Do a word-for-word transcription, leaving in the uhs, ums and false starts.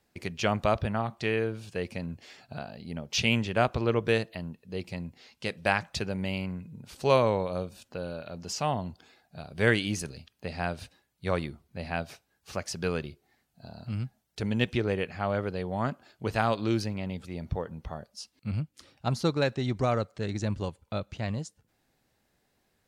They could jump up an octave. They can, uh, you know, change it up a little bit, and they can get back to the main flow of the of the song uh, very easily. They have yoyu. They have flexibility uh, mm-hmm. to manipulate it however they want without losing any of the important parts. Mm-hmm. I'm so glad that you brought up the example of a pianist.